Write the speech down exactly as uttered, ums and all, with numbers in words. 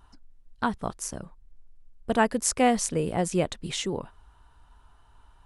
I thought so, but I could scarcely as yet be sure.